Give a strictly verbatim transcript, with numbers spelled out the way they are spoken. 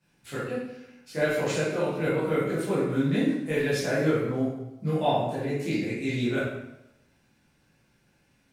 førti. Skal jeg fortsette å prøve å øke formuen min, eller skal jeg gjøre noe, noe annet eller i tillegg i livet?